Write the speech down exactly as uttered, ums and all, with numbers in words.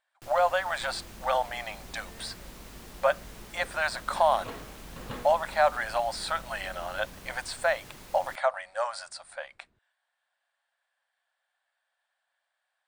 Well, they were just well-meaning dupes. But if there's a con, Oliver Cowdery is almost certainly in on it. If it's fake, Oliver Cowdery knows it's a fake.